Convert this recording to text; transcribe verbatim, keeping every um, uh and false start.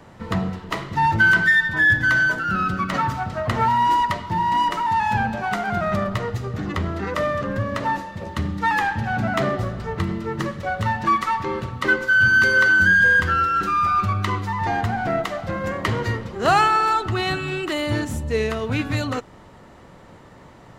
The wind is still, we feel the